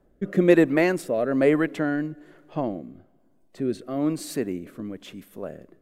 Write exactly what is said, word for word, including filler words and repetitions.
who committed manslaughter may return home to his own city from which he fled.